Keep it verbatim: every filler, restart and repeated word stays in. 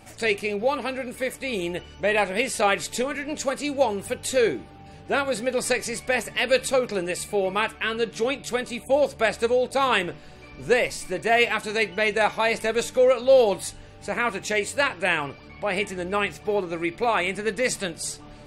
taking one hundred fifteen, made out of his side's two hundred twenty-one for two. That was Middlesex's best ever total in this format and the joint twenty-fourth best of all time. This, the day after they'd made their highest ever score at Lord's. So how to chase that down? By hitting the ninth ball of the reply into the distance.